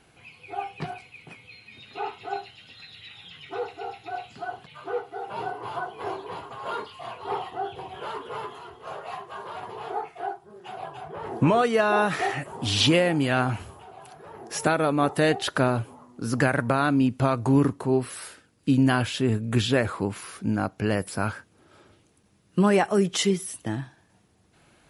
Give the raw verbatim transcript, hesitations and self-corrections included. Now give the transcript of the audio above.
Moja ziemia, stara mateczka z garbami pagórków i naszych grzechów na plecach. Moja ojczyzna,